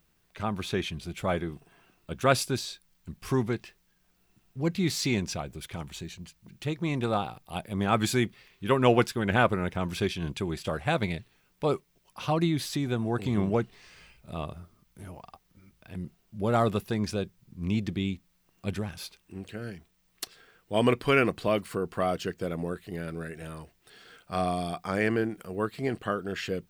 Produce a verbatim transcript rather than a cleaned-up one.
conversations to try to address this, improve it. What do you see inside those conversations? Take me into that. I mean, obviously, you don't know what's going to happen in a conversation until we start having it. But how do you see them working, mm-hmm. and what, uh, you know, and what are the things that need to be addressed? Okay. Well, I'm going to put in a plug for a project that I'm working on right now. Uh, I am in, working in partnership